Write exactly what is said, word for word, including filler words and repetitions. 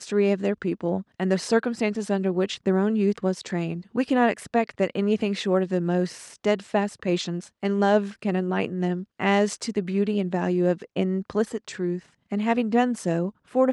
history of their people, and the circumstances under which their own youth was trained, we cannot expect that anything short of the most steadfast patience and love can enlighten them as to the beauty and value of implicit truth, and having done so, fortify